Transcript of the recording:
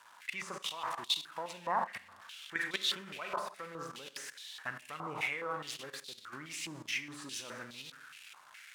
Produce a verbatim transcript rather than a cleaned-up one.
piece of cloth which he calls a napkin, with which he wipes from his lips and from the hair on his lips the greasy juices of the meat.